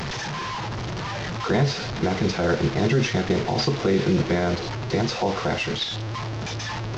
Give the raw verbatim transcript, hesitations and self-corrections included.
Grant McIntyre and Andrew Champion also played in the band Dance Hall Crashers.